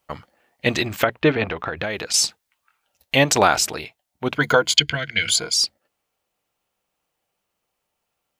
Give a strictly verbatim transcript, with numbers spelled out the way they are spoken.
and infective endocarditis. And lastly, with regards to prognosis,